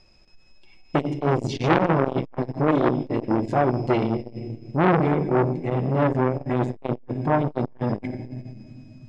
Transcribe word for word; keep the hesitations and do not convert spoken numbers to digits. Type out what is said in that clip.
It is generally agreed that without Dave, Rooney would uh, never have been appointed manager.